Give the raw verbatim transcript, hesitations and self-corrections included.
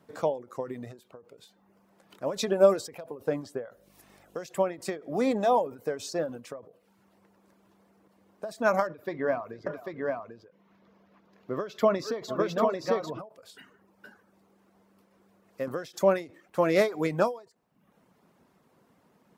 called according to his purpose. I want you to notice a couple of things there. Verse twenty-two, we know that there's sin and trouble. That's not hard to figure out, is it? Hard to figure out, is it? But verse twenty-six, verse twenty-six will help us. In verse twenty, twenty-eight, we know it's